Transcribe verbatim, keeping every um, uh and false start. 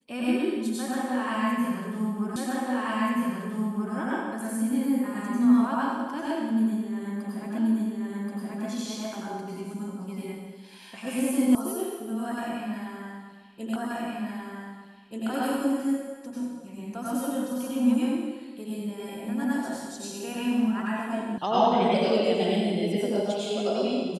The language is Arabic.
M مش فارقة عادي تاخدوهم مرة، مش فارقة عادي تاخدوهم مرة، بس إننا قاعدين مع بعض أكتر من المكالمات من مكالمات الشات أو التليفون أو كده، بحيث إن التواصل اللي هو إحنا اللي هو إحنا الأي كونتاكت يعني التواصل البصري مهم، إن إن أنا أبقى شايفاهم وعارفة. اه محتاجة أقول كمان إن الفيزيكال تاتش حلو قوي.